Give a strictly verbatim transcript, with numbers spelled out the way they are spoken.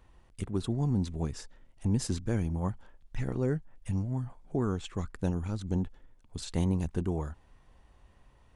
It was a woman's voice, and Missus Barrymore, paler and more horror-struck than her husband, was standing at the door.